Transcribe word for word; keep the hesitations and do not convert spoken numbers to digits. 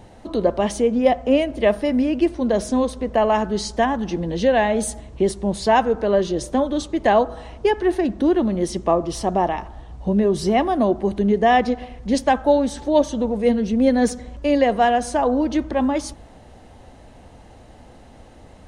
Da parceria entre a FHEMIG, Fundação Hospitalar do Estado de Minas Gerais, responsável pela gestão do hospital, e a Prefeitura Municipal de Sabará. Romeu Zema, na oportunidade, destacou o esforço do governo de Minas em levar a saúde para mais